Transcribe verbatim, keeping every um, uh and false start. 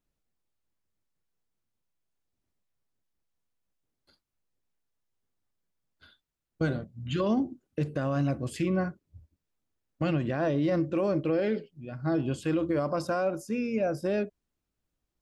Bueno, yo estaba en la cocina. Bueno, ya ella entró, entró él. Y, ajá, yo sé lo que va a pasar. Sí, hacer.